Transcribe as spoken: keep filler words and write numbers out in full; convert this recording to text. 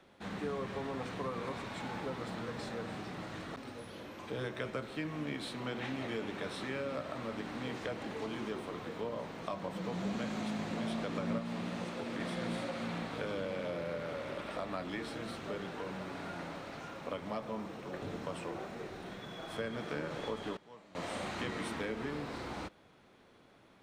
Και ο επόμενος πρόεδρος θα χρησιμοποιώντας τη λέξη έρθει. Ε, καταρχήν η σημερινή διαδικασία αναδεικνύει κάτι πολύ διαφορετικό από αυτό που μέχρι στιγμής καταγράφουν δημοσκοπήσεις, ε, αναλύσεις περί των πραγμάτων του Πασόκ. Φαίνεται ότι ο κόσμος και πιστεύει